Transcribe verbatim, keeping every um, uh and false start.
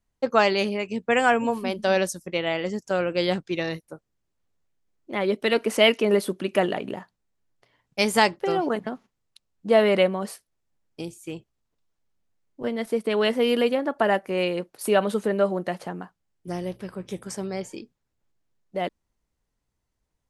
¿De cuál es? De que espero en algún momento verlo sufrir a él. Eso es todo lo que yo aspiro de esto. Nah, yo espero que sea él quien le suplica a Layla. Pero Exacto. bueno, ya veremos. Y sí. Bueno, así este, voy a seguir leyendo para que sigamos sufriendo juntas, chama. Dale, pues cualquier cosa me decís. Dale.